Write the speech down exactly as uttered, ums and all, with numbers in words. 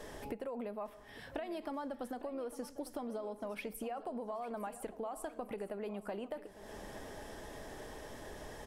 Петроглифов. Ранее команда познакомилась с искусством золотного шитья, побывала на мастер-классах по приготовлению калиток